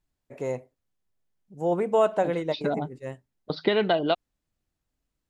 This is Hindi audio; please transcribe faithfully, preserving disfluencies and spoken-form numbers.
के, वो भी बहुत तगड़ी लगी थी अच्छा, मुझे। उसके लिए डायलॉग